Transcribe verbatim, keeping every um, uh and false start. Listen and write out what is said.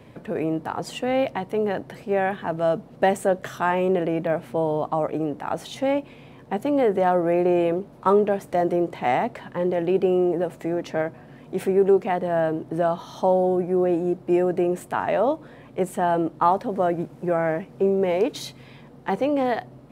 To industry, I think that here have a better kind leader for our industry. I think they are really understanding tech and leading the future. If you look at um, the whole U A E building style, it's um, out of uh, your image. I think uh,